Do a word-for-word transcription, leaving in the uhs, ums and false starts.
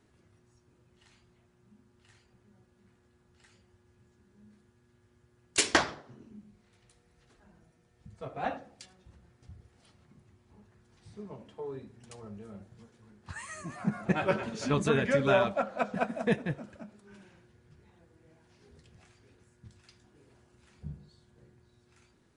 It's not bad. Still don't totally know what I'm doing. Don't say that too loud.